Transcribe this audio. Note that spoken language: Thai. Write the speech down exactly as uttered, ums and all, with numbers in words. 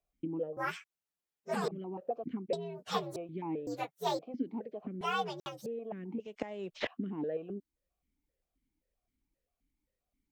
มูลวัตมูลวัตก็จะทำเป็นแผ่นใหญ่ๆใหญ่ที่สุดเท่าที่จะทำได้ที่ร้านที่ใกล้ๆมหาลัยลูก